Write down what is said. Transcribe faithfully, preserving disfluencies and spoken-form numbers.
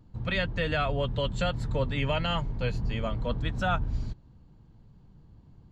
prijatelja u Otočac kod Ivana, to jest Ivan Kotvica.